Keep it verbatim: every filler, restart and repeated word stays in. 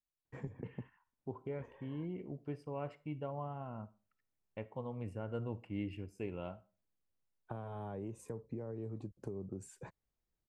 Porque aqui o pessoal acha que dá uma economizada no queijo, sei lá. Ah, esse é o pior erro de todos.